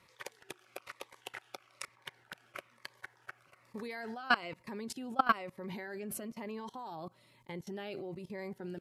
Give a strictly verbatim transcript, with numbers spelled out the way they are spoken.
We are live, coming to you live from Harrigan Centennial Hall, and tonight we'll be hearing from the